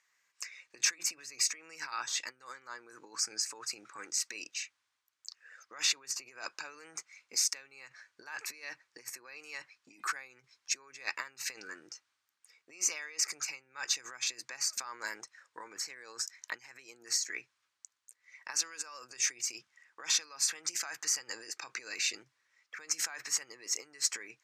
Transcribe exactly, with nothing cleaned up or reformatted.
The treaty was extremely harsh and not in line with Wilson's fourteen-point speech. Russia was to give up Poland, Estonia, Latvia, Lithuania, Ukraine, Georgia, and Finland. These areas contained much of Russia's best farmland, raw materials, and heavy industry. As a result of the treaty, Russia lost twenty-five percent of its population, twenty-five percent of its industry,